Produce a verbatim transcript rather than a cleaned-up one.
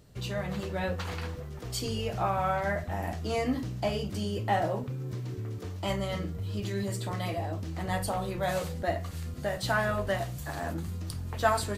And he wrote T R N A D O, and then he drew his tornado, and that's all he wrote. But the child that um, Josh was